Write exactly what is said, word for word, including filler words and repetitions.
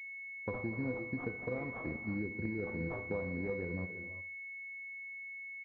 Последний визит Франции и ее приверженность плану ядерного